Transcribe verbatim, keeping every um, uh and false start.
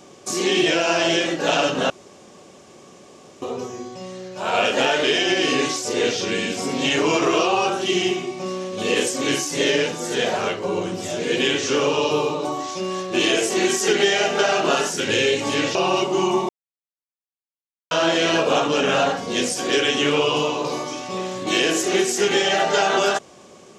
сияет до нас. Одолеешь все жизни уроки, если в сердце огонь бережешь, если светом осветишь Богу, во мрак не свернешь, если светом